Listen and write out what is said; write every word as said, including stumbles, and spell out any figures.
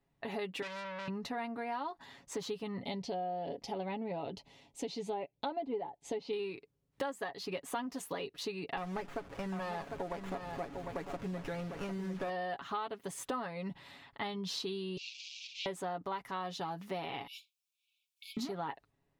her dream ter'angreal so she can enter Tel'aran'rhiod. So she's like, I'm going to do that. So she does that. She gets sung to sleep. She um, wakes up in the, or wakes up, right, or wakes up in the dream in the heart of the stone, and she, there's a black Ajah there. And she like